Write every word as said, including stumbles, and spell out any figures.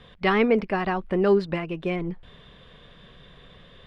Diamond got out the nosebag again.